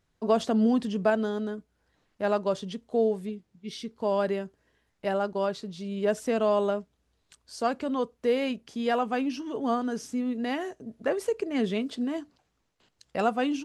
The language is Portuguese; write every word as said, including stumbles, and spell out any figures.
Gosta muito de banana, ela gosta de couve, de chicória, ela gosta de acerola. Só que eu notei que ela vai enjoando, assim, né? Deve ser que nem a gente, né? Ela vai